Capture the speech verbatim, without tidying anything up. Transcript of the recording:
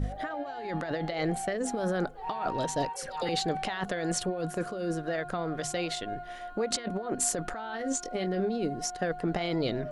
How well your brother dances was an artless explanation of Catherine's towards the close of their conversation, which at once surprised and amused her companion.